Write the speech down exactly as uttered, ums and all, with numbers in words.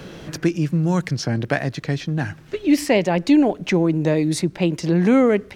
To be even more concerned about education now. But you said, I do not join those who paint a lurid